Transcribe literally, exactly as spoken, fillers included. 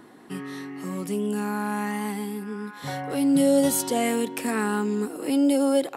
holding on. We knew this day would come, we knew it